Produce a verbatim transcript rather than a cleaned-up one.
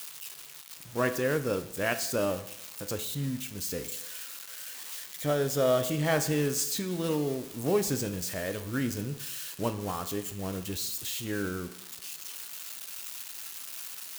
right there, the that's the that's a huge mistake. Because uh, he has his two little voices in his head of reason, one logic, one of just sheer